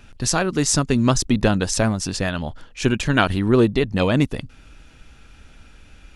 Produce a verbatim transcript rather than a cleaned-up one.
Decidedly something must be done to silence this animal, should it turn out he really did know anything.